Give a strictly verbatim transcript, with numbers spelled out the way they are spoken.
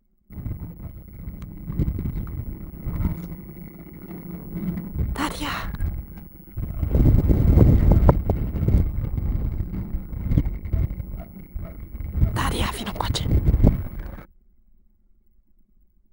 Tadja. Tadja, fino qua c'è.